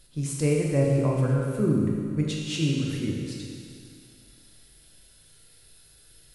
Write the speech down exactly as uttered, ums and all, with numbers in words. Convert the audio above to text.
He stated that he offered her food, which she refused.